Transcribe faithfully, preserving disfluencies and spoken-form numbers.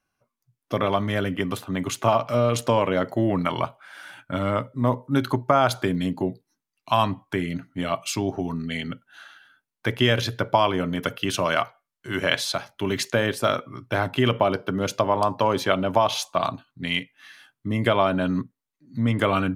todella mielenkiintoista niin kuin sta- storia kuunnella. No nyt kun päästiin niin kuin Anttiin ja suhun, niin te kiersitte paljon niitä kisoja yhdessä. Tuliko teistä, tehän kilpailitte myös tavallaan toisianne vastaan, niin minkälainen, minkälainen